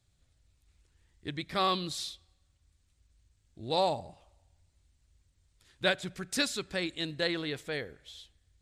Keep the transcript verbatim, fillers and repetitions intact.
It becomes law that to participate in daily affairs